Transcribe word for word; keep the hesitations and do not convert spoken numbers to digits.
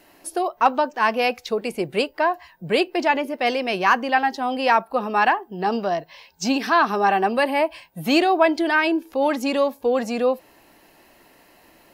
तो अब वक्त आ गया एक छोटी सी ब्रेक का। ब्रेक पे जाने से पहले मैं याद दिलाना चाहूंगी आपको हमारा नंबर। जी हाँ, हमारा नंबर है zero one two nine four zero four zero